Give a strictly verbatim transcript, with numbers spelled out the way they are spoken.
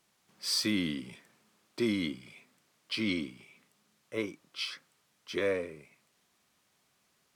C, D, G, H, J.